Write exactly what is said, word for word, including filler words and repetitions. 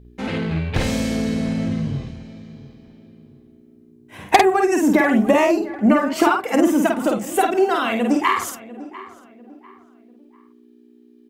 Hey everybody, this is Gary Vaynerchuk, and this is episode seventy-nine of the Ask